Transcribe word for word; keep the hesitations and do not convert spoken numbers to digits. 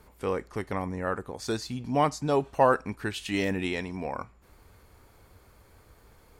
I feel like clicking on the article. It says he wants no part in Christianity anymore.